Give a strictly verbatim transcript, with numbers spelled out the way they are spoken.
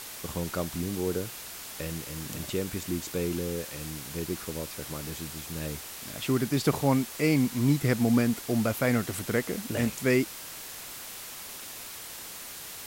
we gewoon kampioen worden. En, en, en Champions League spelen en weet ik veel wat, zeg maar. Dus het is nee. Ja, Sjoerd, het is toch gewoon één, niet het moment om bij Feyenoord te vertrekken. Nee. En twee,